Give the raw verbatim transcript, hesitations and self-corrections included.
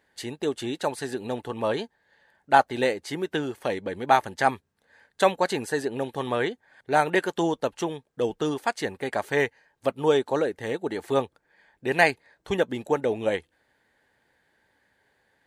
chín tiêu chí trong xây dựng nông thôn mới, đạt tỷ lệ chín mươi tư phẩy bảy mươi ba phần trăm. Trong quá trình xây dựng nông thôn mới, làng Đê Cơ Tu tập trung đầu tư phát triển cây cà phê, vật nuôi có lợi thế của địa phương. Đến nay, thu nhập bình quân đầu người